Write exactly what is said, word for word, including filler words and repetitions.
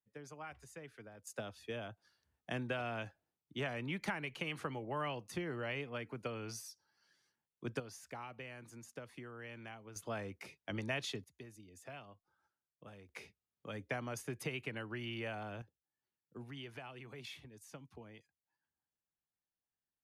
There's a lot to say for that stuff. Yeah. And uh, yeah, and you kind of came from a world too, right? Like with those with those ska bands and stuff you were in, that was like, I mean, that shit's busy as hell. Like, like that must have taken a re uh, a reevaluation at some point.